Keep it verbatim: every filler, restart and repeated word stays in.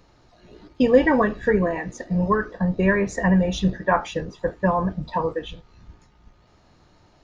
He later went freelance and worked on various animation productions for film and television.